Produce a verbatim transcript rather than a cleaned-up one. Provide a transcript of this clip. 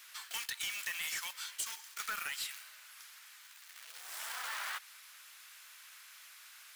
und ihm den Echo zu überreichen.